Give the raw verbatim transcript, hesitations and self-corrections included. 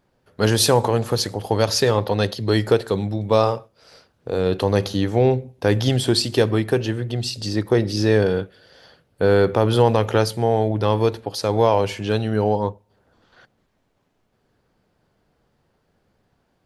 Bah, je sais, encore une fois, c'est controversé, hein. T'en as qui boycottent comme Booba, euh, t'en as qui y vont. T'as Gims aussi qui a boycott. J'ai vu Gims, il disait quoi? Il disait euh, euh, pas besoin d'un classement ou d'un vote pour savoir, je suis déjà numéro un.